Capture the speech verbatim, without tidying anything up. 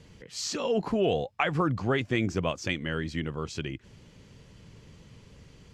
So cool. I've heard great things about Saint Mary's University.